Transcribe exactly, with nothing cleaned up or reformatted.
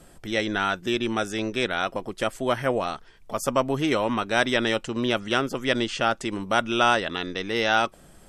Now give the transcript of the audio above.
Pia inaathiri mazingira kwa kuchafua hewa. Kwa sababu hiyo, magari yanayotumia vyanzo vya nishati mbadala yanaendelea